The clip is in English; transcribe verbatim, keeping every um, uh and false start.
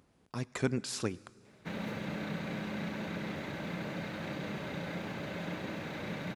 I couldn't sleep.